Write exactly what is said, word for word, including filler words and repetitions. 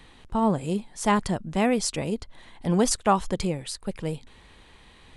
Polly sat up very straight and whisked off the tears quickly.